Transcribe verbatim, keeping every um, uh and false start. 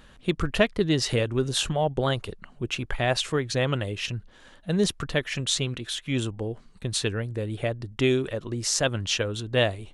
He protected his head with a small blanket, which he passed for examination, and this protection seemed excusable, considering that he had to do at least seven shows a day.